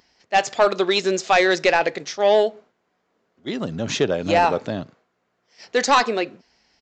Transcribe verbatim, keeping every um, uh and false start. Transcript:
That's part of the reasons fires get out of control. Really? No shit. I didn't yeah. know about that. They're talking like